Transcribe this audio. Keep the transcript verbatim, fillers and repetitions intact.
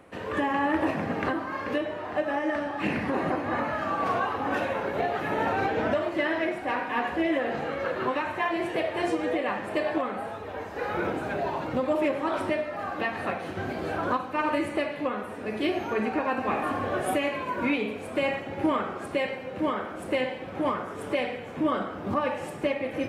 Donc j'ai un restart. Après, le, on va refaire les step tests, on était là. Step point. Donc on fait rock, step, back rock. On repart des step points, ok? Poids du corps à droite. sept, huit, step point, step point, step point, step point, rock, step et triple.